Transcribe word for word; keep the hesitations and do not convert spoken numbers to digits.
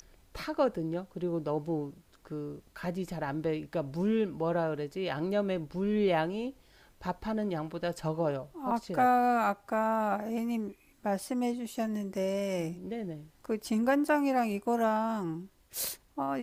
타거든요. 그리고 너무 그 가지 잘 안 배, 그러니까 물 뭐라 그러지? 양념의 물량이 밥하는 양보다 적어요. 확실히. 아까 아까 애님 말씀해 주셨는데 네네. 그 진간장이랑 이거랑 어,